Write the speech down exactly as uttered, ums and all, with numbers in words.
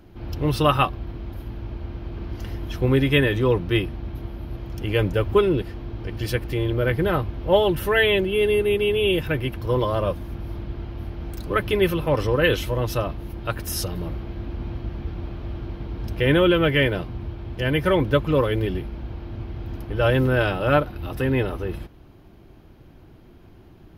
ومصلحه شكون اللي كان على ربي اللي قام كلك داك اللي ساكتين المراكنه اولد فريند ينينيني حنا كيقضوا الغرض. وراه كاينين في الحرج وريش فرنسا راك تستعمر كاينه ولا ما كاينه؟ يعني كراهم بدا كل رغيني لي الا غير عطيني نعطيك.